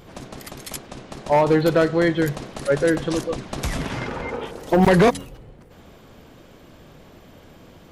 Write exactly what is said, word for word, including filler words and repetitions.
Oh, there's a Dark Voyager. Right there, Chilico. Oh my god!